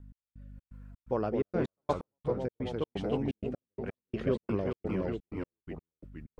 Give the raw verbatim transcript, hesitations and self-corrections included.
Por la vía estaba visto como un prestigio por la opinión.